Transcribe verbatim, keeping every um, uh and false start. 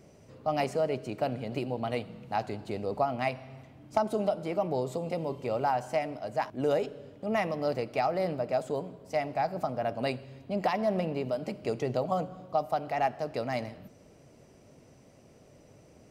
Còn ngày xưa thì chỉ cần hiển thị một màn hình là chuyển chuyển đổi qua ngay. Samsung thậm chí còn bổ sung thêm một kiểu là xem ở dạng lưới. Lúc này mọi người có thể kéo lên và kéo xuống xem các cái phần cài đặt của mình. Nhưng cá nhân mình thì vẫn thích kiểu truyền thống hơn. Còn phần cài đặt theo kiểu này này